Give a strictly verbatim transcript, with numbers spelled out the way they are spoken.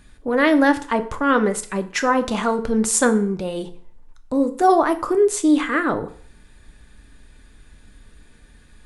When I left, I promised I'd try to help him someday, although I couldn't see how.